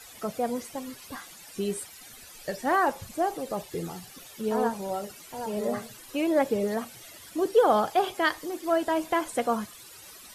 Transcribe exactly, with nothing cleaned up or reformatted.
kokemusta, mutta... Siis sä, sä tulet oppimaan. Joo. Älä huoli. Älä kyllä, huoli. kyllä, kyllä. Mut joo, ehkä nyt voitais tässä kohtaa